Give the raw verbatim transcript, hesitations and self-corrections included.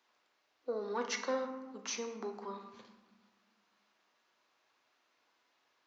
умочка учим буквы